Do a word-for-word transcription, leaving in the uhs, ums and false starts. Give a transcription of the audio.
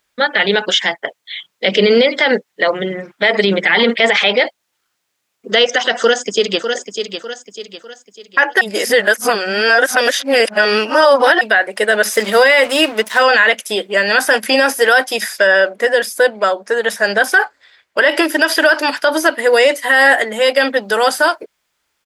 ما تعليمك وشهادتك، لكن إن أنت لو من بدري متعلم كذا حاجة ده يفتح لك فرص كتير جدا فرص كتير جدا فرص كتير جدا فرص كتير جدا حتى يصير رسم رسم مش ما هو بقولك بعد كده. بس الهواية دي بتهون على كتير. يعني مثلا في ناس دلوقتي في بتدرس طب أو بتدرس هندسة ولكن في نفس الوقت محتفظة بهوايتها اللي هي جنب الدراسة